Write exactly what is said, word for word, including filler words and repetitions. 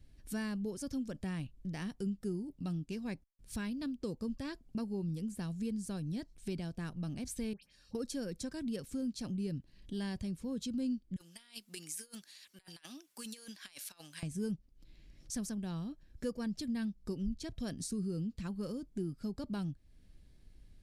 và Bộ Giao thông Vận tải đã ứng cứu bằng kế hoạch phái năm tổ công tác bao gồm những giáo viên giỏi nhất về đào tạo bằng ép xê hỗ trợ cho các địa phương trọng điểm là thành phố Hồ Chí Minh, Đồng Nai, Bình Dương, Đà Nẵng, Quy Nhơn, Hải Phòng, Hải Dương. Song song đó, cơ quan chức năng cũng chấp thuận xu hướng tháo gỡ từ khâu cấp bằng.